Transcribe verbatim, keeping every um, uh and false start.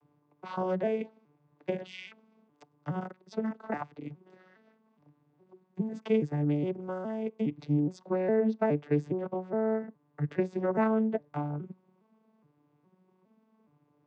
holiday-ish. Um, sort of crafty. In this case, I made my eighteen squares by tracing over, or tracing around, um,